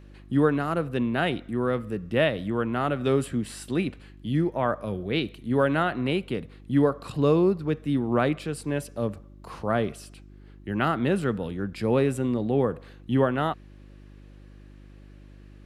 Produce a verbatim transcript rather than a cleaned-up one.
You are not of the night, you are of the day. You are not of those who sleep, you are awake. You are not naked, you are clothed with the righteousness of Christ. You're not miserable, your joy is in the Lord. You are not